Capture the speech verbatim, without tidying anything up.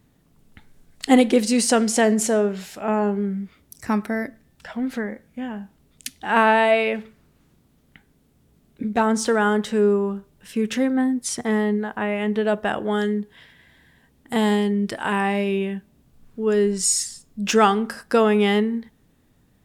And it gives you some sense of um, comfort. Comfort, yeah. I bounced around to a few treatments, and I ended up at one, and I was drunk going in,